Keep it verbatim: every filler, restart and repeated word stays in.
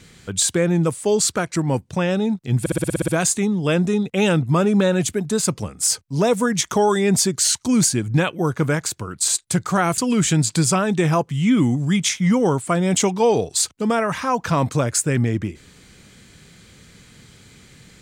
spanning the full spectrum of planning, investing, lending, and money management disciplines. Leverage Corient's exclusive network of experts to craft solutions designed to help you reach your financial goals, no matter how complex they may be.